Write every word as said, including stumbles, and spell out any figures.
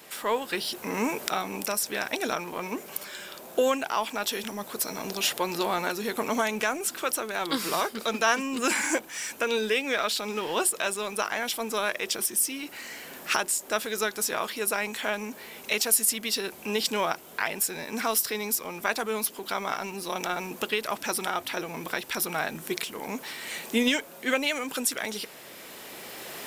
Pro richten, ähm, dass wir eingeladen wurden. Und auch natürlich noch mal kurz an unsere Sponsoren. Also hier kommt noch mal ein ganz kurzer Werbeblock und dann, dann legen wir auch schon los. Also unser einer Sponsor H S C C hat dafür gesorgt, dass wir auch hier sein können. H S C C bietet nicht nur einzelne Inhouse-Trainings und Weiterbildungsprogramme an, sondern berät auch Personalabteilungen im Bereich Personalentwicklung. Die übernehmen im Prinzip eigentlich